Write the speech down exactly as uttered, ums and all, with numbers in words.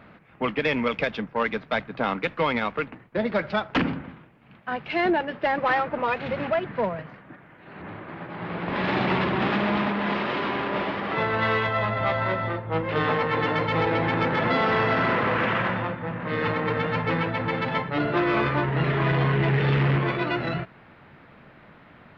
We'll get in. We'll catch him before he gets back to town. Get going, Alfred. Very good, sir. I can't understand why Uncle Martin didn't wait for us.